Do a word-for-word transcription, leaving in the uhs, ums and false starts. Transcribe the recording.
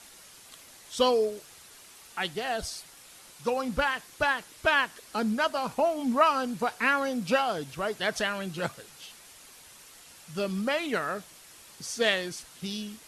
So, I guess, going back, back, back, another home run for Aaron Judge, right? That's Aaron Judge. The mayor says he